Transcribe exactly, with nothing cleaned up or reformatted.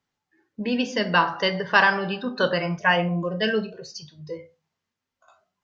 Beavis e Butt-Head faranno di tutto per entrare in un bordello di prostitute.